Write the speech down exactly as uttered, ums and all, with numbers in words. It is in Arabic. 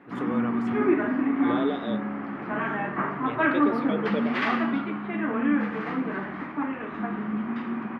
الصغيرة مثلا. لا لا يعني كده اصحابه تبعنا.